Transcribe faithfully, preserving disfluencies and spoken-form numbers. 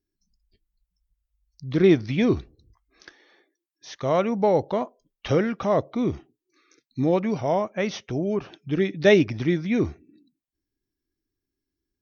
Drivju. Skal du baka tøll kaku, må du ha ei stor deigdrivju.